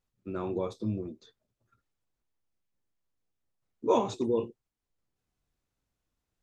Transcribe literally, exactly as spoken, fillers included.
Não gosto muito. Gosto, gosto.